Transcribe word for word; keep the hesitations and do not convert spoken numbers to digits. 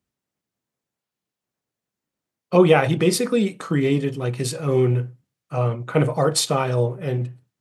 Oh, yeah, he basically created, like, his own, um, kind of art style and